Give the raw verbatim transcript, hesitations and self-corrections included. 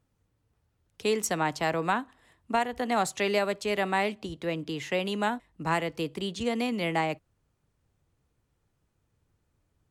ખેલ સમાચારોમાં ભારત અને ઓસ્ટ્રેલિયા વચ્ચે રમાયેલ ટી ટ્વેન્ટી શ્રેણીમાં ભારતે ત્રીજી અને નિર્ણાયક